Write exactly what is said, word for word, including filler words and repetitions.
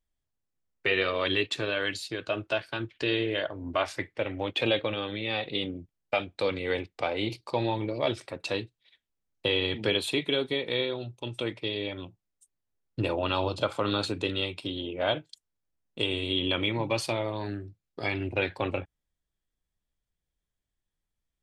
pero el hecho de haber sido tan tajante va a afectar mucho a la economía en tanto nivel país como global, ¿cachai? Eh, Mm. pero sí creo que es un punto de que mm, de una u otra forma se tenía que llegar. Eh, y lo mismo pasa mm, en, re- con